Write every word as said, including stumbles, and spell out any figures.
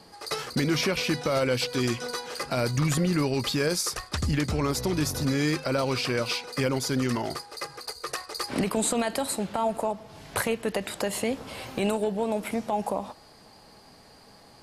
Mais ne cherchez pas à l'acheter. À douze mille euros pièce, il est pour l'instant destiné à la recherche et à l'enseignement. Les consommateurs ne sont pas encore prêts, peut-être tout à fait, et nos robots non plus, pas encore.